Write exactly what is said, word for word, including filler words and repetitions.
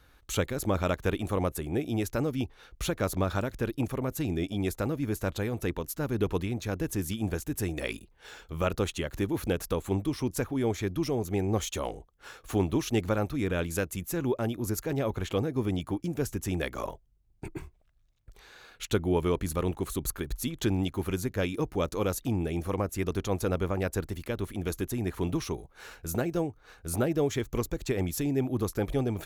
Przekaz ma charakter informacyjny i nie stanowi Przekaz ma charakter informacyjny i nie stanowi wystarczającej podstawy do podjęcia decyzji inwestycyjnej. Wartości aktywów netto funduszu cechują się dużą zmiennością. Fundusz nie gwarantuje realizacji celu ani uzyskania określonego wyniku inwestycyjnego. Szczegółowy opis warunków subskrypcji, czynników ryzyka i opłat oraz inne informacje dotyczące nabywania certyfikatów inwestycyjnych funduszu znajdą, znajdą się w prospekcie emisyjnym udostępnionym w